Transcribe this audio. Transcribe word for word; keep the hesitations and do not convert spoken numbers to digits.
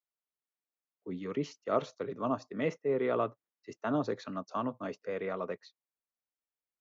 Kui jurist ja arst olid vanasti meeste erialad, siis tänaseks on nad saanud naiste erialadeks.